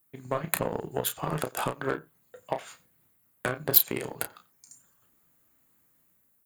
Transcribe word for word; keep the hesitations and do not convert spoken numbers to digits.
Michael was part of the hundred of Andersfield.